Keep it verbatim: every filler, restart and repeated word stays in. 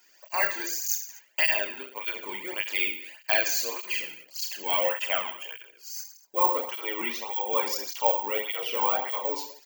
artists, and political unity as solutions to our challenges. Welcome to the Reasonable Voices Talk Radio Show. I'm your host,